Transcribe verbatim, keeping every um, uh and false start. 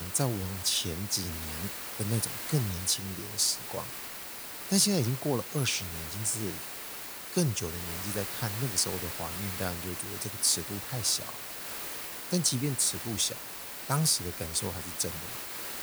再往前几年的那种更年轻一点的时光，但现在已经过了二十年，已经是更久的年纪，在看那个时候的画面，当然就觉得这个尺度太小。但即便尺度小，当时的感受还是真的。